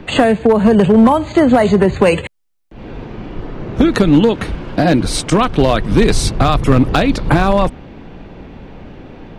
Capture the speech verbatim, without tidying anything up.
show for her Little Monsters later this week. Who can look and strut like this after an eight-hour